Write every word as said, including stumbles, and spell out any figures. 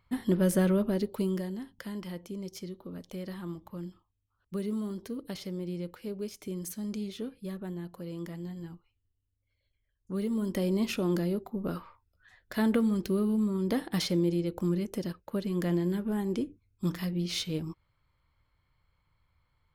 nibazaarwa barikwingana kandi hatiine kirikubateera aha mukono. Buri muntu ashemereire kuheebwa ekitiinisa ondiijo yaaba naakorengana nawe. Buri muntu aine enshonga y'okubaho kandi omuntu we w'omunda ashemereire kumureetera kukorengana n'abandi nka biishemwe.